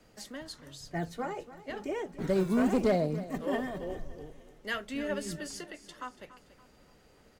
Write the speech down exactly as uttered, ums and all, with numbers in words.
Maskers. That's right. Yeah. They did. They rule right. the day. Oh, oh, oh. Now, do you have a specific topic